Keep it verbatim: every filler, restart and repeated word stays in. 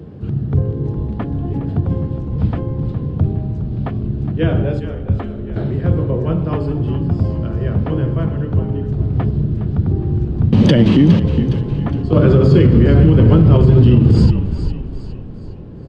Yeah, that's right. That's right. Yeah, we have about one thousand genes. Uh, yeah, more than five hundred companies. Thank you. Thank you. So as I was saying, we have more than one thousand genes.